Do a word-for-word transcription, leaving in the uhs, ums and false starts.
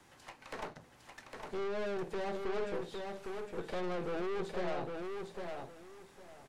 He ran Fast Fortress, became like the old style.